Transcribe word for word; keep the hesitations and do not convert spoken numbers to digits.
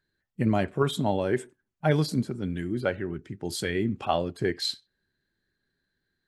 In my personal life, I listen to the news. I hear what people say in politics,